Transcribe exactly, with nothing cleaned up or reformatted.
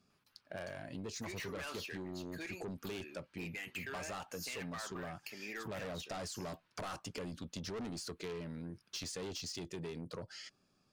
eh, invece una fotografia più, più completa, più, più basata insomma sulla, sulla realtà e sulla pratica di tutti i giorni, visto che mh, ci sei e ci siete dentro.